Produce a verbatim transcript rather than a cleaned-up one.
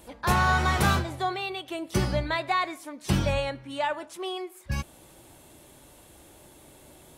Uh, my mom is Dominican, Cuban, my dad is from Chile and P R, which means